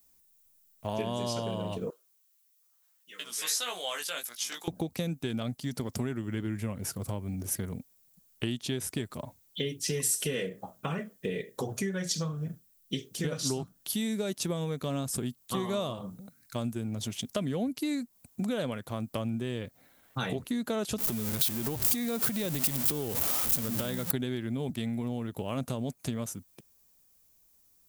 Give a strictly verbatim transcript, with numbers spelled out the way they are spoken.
全然喋れないけど。えっと、そしたらもうあれじゃないですか、中国語検定何級とか取れるレベルじゃないですか、多分ですけど。エイチエスケー か。エイチエスケー、あれってご級が一番上？いっ級が下？ろっ級が一番上かな。そう、いっ級が完全な初心。多分よん級ぐらいまで簡単で、はい、ご級からちょっと難しい。で、ろっ級がクリアできると、なんか大学レベルの言語能力をあなたは持っていますって